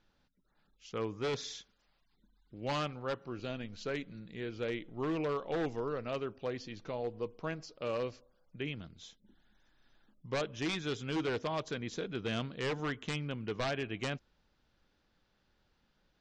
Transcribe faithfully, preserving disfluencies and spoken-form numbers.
So this one representing Satan is a ruler over. Another place he's called the prince of demons. But Jesus knew their thoughts, and he said to them, every kingdom divided against